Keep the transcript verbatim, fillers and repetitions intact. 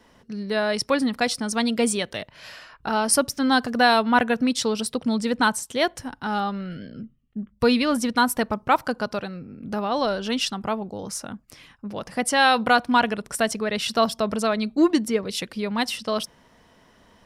для использования в качестве названия газеты. Собственно, когда Маргарет Митчелл уже стукнуло девятнадцать лет, появилась девятнадцатая поправка, которая давала женщинам право голоса. Вот. Хотя брат Маргарет, кстати говоря, считал, что образование губит девочек, ее мать считала, что